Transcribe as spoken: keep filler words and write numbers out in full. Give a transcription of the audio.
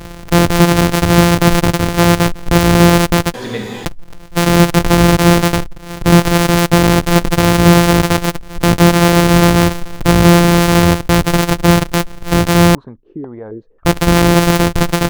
Curios.